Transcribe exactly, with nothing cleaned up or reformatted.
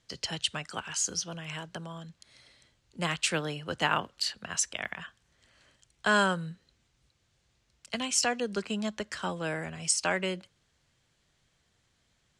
to touch my glasses when I had them on naturally without mascara. Um, and I started looking at the color, and I started